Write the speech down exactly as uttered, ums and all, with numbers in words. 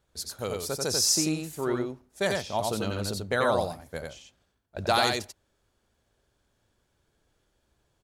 Coast. That's a see-through fish, also known as a barrel-eye fish. A dive